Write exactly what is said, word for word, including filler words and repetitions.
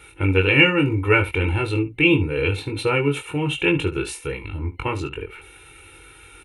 And that Aaron Grafton hasn't been there since I was forced into this thing, I'm positive.